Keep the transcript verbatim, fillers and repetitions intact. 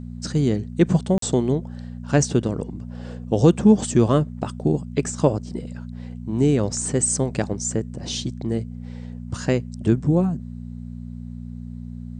réel et pourtant son nom reste dans l'ombre. Retour sur un parcours extraordinaire. Né en seize cent quarante-sept à Chitenay, près de Blois,